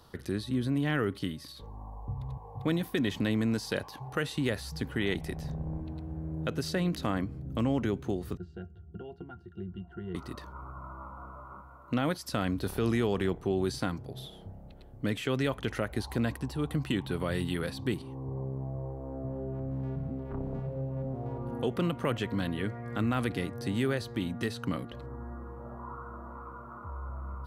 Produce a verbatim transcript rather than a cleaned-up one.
characters using the arrow keys. When you're finished naming the set, press yes to create it. At the same time, an audio pool for the set would automatically be created. Now it's time to fill the audio pool with samples. Make sure the Octatrack is connected to a computer via U S B. Open the project menu and navigate to U S B disk mode.